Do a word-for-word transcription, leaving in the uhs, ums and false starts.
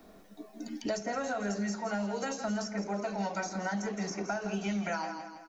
Les seves obres més conegudes són les que porta com a personatge principal Guillem Brown.